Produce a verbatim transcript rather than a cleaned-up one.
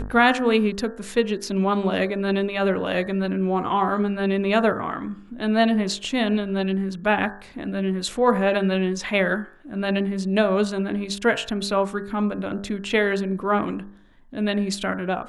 Gradually, he took the fidgets in one leg, and then in the other leg, and then in one arm, and then in the other arm, and then in his chin, and then in his back, and then in his forehead, and then in his hair, and then in his nose, and then he stretched himself recumbent on two chairs and groaned, and then he started up.